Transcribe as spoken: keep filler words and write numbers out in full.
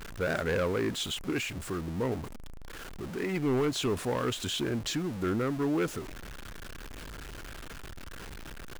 That allayed suspicion for the moment, but they even went so far as to send two of their number with him.